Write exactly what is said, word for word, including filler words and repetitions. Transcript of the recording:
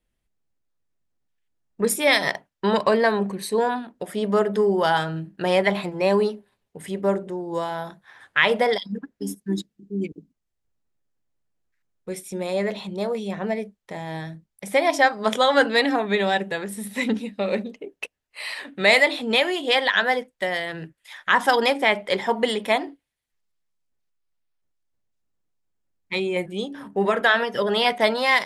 بصي، م- قلنا ام كلثوم، وفي برضو آم، ميادة الحناوي، وفي برضو آه، عايدة الأيوبي، بس مش كتير. بصي، ميادة الحناوي هي عملت آه، استني عشان بتلخبط بينها وبين وردة، بس استني هقولك. ميادة الحناوي هي اللي عملت آم، عارفة أغنية بتاعت الحب اللي كان؟ هي دي. وبرضو عملت أغنية تانية